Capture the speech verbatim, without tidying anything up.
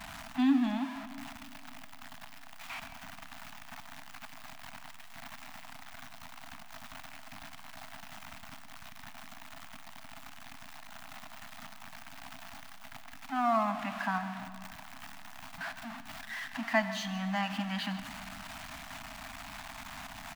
Uhum. Oh, pecado. Pecadinho, né? Quem deixa...